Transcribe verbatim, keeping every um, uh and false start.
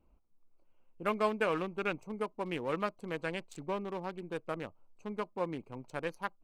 이런 가운데 언론들은 총격범이 월마트 매장의 직원으로 확인됐다며 총격범이 경찰에 사,